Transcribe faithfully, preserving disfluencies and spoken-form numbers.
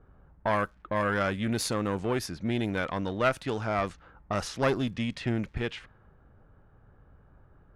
are, are uh, unisono voices, meaning that on the left you'll have a slightly detuned pitch